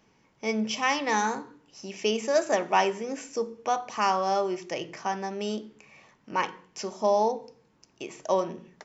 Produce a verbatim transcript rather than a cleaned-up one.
in China he faces a rising superpower with the economic might to hold its own